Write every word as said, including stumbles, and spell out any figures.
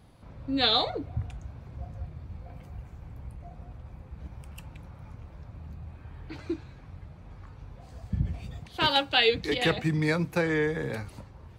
No? Fala, pai, o que é? É que a pimenta é